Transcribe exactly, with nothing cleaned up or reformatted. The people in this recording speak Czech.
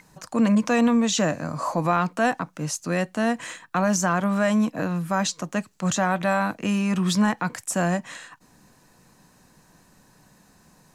Není to jenom, že chováte a pěstujete, ale zároveň váš statek pořádá i různé akce.